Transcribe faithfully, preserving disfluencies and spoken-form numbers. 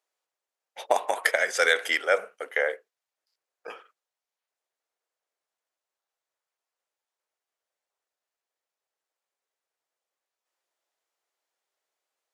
Okay, serial killer, okay.